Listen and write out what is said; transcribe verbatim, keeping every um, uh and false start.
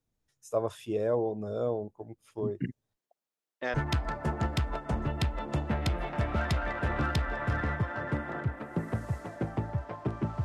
estava fiel ou não, como que foi? É.